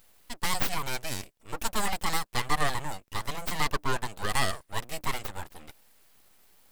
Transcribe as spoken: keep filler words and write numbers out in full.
Policy అనేది ముఖపోలికల కండరాలను కదిలించలేకపోవడం ద్వారా వర్గీకరించబడుతుంది.